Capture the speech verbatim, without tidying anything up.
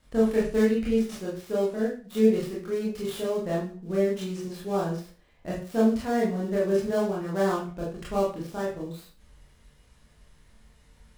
So for thirty pieces of silver, Judas agreed to show them where Jesus was, at some time when there was no one around but the twelve disciples.